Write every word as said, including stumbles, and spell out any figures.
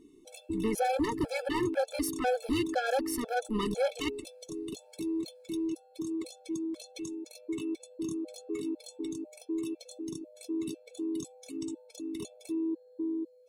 डिजाइनक विवरण प्रतिस्पर्धी कारक सभक मध्य एक